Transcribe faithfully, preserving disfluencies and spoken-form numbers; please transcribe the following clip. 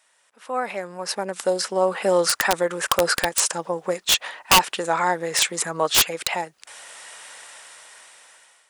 Before him was one of those low hills covered with close-cut stubble which, after the harvest, resembled shaved heads.